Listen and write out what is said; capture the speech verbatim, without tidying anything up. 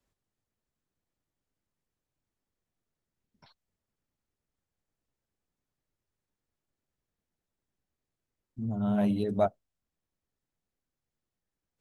हाँ ये बात।